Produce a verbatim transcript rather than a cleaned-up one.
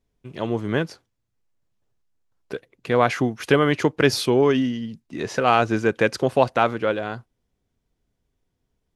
É um movimento te- que eu acho extremamente opressor e, e, sei lá, às vezes é até desconfortável de olhar.